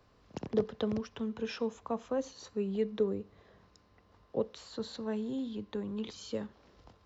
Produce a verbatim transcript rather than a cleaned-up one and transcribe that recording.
Да потому что он пришел в кафе со своей едой. От со своей едой нельзя.